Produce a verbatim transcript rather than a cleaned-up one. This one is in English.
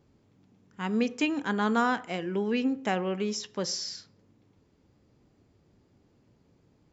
I'm meeting Anaya at Lewin Terrace first